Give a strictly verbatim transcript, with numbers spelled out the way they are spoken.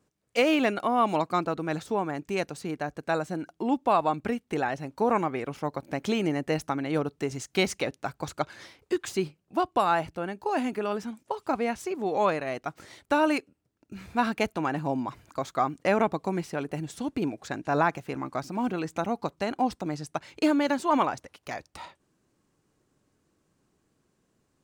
Eilen aamulla kantautui meille Suomeen tieto siitä, että tällaisen lupaavan brittiläisen koronavirusrokotteen kliininen testaaminen jouduttiin siis keskeyttää, koska yksi vapaaehtoinen koehenkilö oli saanut vakavia sivuoireita. Tämä oli vähän kettumainen homma, koska Euroopan komissio oli tehnyt sopimuksen tämän lääkefirman kanssa mahdollista rokotteen ostamisesta ihan meidän suomalaistenkin käyttöön.